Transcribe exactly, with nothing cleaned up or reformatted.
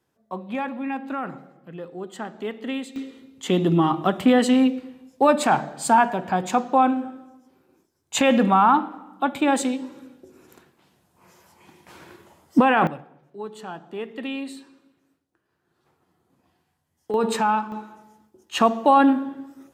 अगियार गुण्या त्रण एटले ओछा तेत्रीस छेद में अठ्यासी ओछा सात अठा छप्पन छेद में अठ्यासी बराबर ओछा तेत्रीस ओछा छप्पन